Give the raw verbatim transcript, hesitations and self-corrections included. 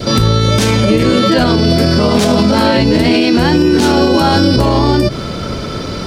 You don't recall my name and no one born